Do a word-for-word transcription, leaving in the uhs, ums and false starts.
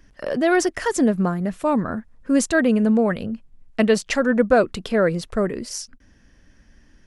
There is a cousin of mine, a farmer, who is starting in the morning, and has chartered a boat to carry his produce.